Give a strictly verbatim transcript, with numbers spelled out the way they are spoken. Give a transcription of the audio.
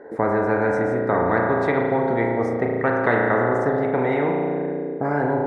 fazer os exercícios e tal. Mas quando chega a português que você tem que praticar em casa, você fica meio, ah, não